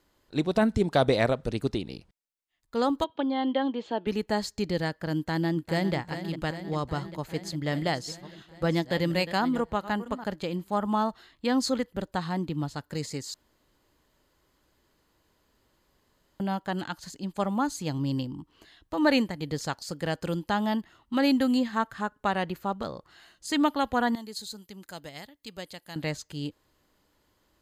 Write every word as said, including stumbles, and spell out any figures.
Liputan tim K B R berikut ini. Kelompok penyandang disabilitas didera kerentanan ganda akibat wabah covid sembilan belas. Banyak dari mereka merupakan pekerja informal yang sulit bertahan di masa krisis. Menggunakan akses informasi yang minim. Pemerintah didesak segera turun tangan melindungi hak-hak para difabel. Simak laporan yang disusun tim K B R, dibacakan Reski.